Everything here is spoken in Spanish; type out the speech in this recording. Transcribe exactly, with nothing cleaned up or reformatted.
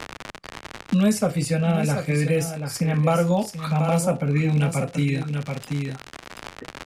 No es aficionada no es al ajedrez, al ajedrez, sin embargo, sin jamás embargo, ha perdido una partida. Una partida.